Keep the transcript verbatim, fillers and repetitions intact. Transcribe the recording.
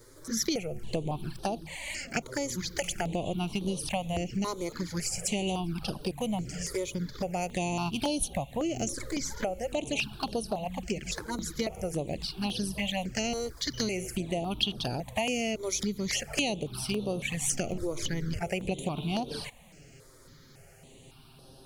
zwierząt domowych, tak? Apka jest użyteczna, bo ona z jednej strony nam, jako właścicielom czy opiekunom tych zwierząt pomaga i daje spokój, a z drugiej strony bardzo szybko pozwala, po pierwsze, nam zdiagnozować nasze zwierzęta, czy to jest wideo, czy czat. Daje możliwość szybkiej adopcji, bo już jest sto ogłoszeń na tej platformie.